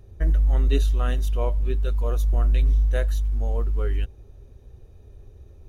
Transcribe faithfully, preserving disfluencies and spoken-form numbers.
Content on this line stopped with the corresponding text mode version.